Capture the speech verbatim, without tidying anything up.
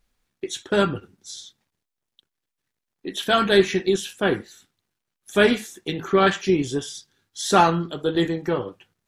its permanence. Its foundation is faith. Faith in Christ Jesus, Son of the living God.